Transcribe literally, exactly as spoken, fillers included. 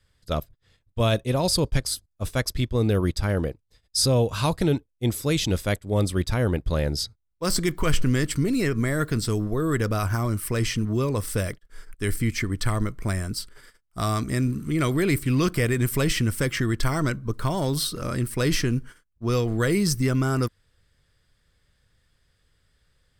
stuff, but it also affects, affects people in their retirement. So how can an inflation affect one's retirement plans? Well, that's a good question, Mitch. Many Americans are worried about how inflation will affect their future retirement plans. Um, and, you know, really, if you look at it, inflation affects your retirement because uh, inflation will raise the amount of